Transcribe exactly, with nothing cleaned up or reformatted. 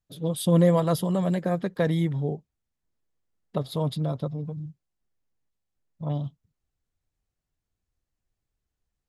सो, सोने वाला सोना मैंने कहा था करीब हो, तब सोचना था तुमको। हाँ।